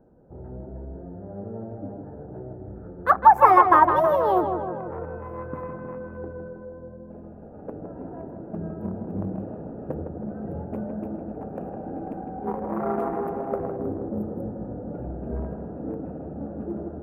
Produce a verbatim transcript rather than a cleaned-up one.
Apa salah kami?